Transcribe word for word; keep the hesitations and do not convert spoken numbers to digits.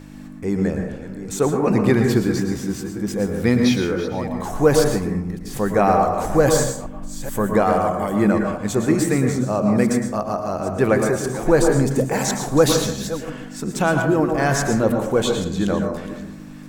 Amen. So we want to get into this, this, this, this adventure on questing for God, a quest for God, you know. And so these things uh, make a, a, a difference. Like I said, quest, it means to ask questions. Sometimes we don't ask enough questions, you know.